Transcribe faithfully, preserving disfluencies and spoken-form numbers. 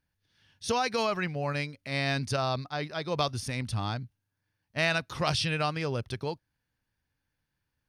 So I go every morning, and um, I, I go about the same time, and I'm crushing it on the elliptical.